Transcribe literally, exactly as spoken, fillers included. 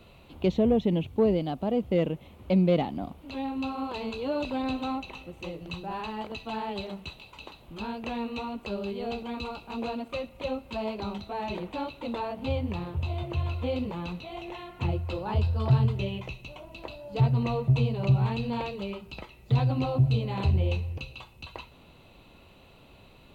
que solo se nos pueden aparecer en verano. Grandma and your grandma were sitting by the fire. My grandma told your grandma, I'm gonna set your flag on fire. You're talking about hey now, hey now, Aiko, Aiko, ande, Giacomo Fino, anane, Giacomo Finane.